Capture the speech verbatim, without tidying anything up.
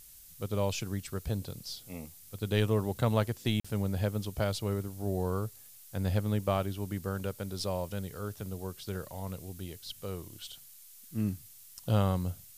but that all should reach repentance. Mm. But the day of the Lord will come like a thief, and when the heavens will pass away with a roar, and the heavenly bodies will be burned up and dissolved, and the earth and the works that are on it will be exposed. Mm. Um,